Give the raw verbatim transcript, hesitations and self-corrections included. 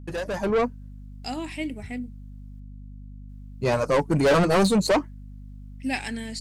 بتاعتها حلوة. اه حلوة حلوة. يعني اتوقع دي جاية من امازون صح؟ لا انا